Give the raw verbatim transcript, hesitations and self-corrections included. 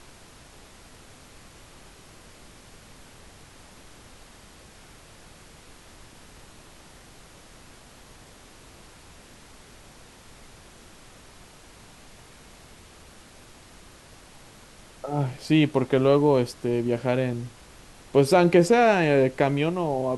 Ay, sí, porque luego este viajar en, pues aunque sea eh, camión o